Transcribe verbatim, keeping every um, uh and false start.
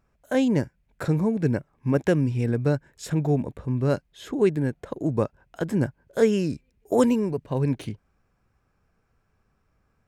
ꯑꯩꯅ ꯈꯪꯍꯧꯗꯅ ꯃꯇꯝ ꯍꯦꯜꯂꯕ ꯁꯪꯒꯣꯝ ꯑꯐꯝꯕ ꯁꯣꯏꯗꯅ ꯊꯛꯎꯕ ꯑꯗꯨꯅ ꯑꯩ ꯑꯣꯅꯤꯡꯕ ꯐꯥꯎꯍꯟꯈꯤ ꯫